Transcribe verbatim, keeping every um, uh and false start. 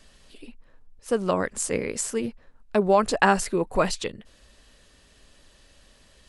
said Lawrence seriously. "I want to ask you a question."